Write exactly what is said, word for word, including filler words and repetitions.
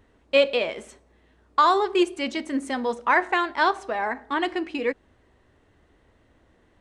It is. All of these digits and symbols are found elsewhere on a computer.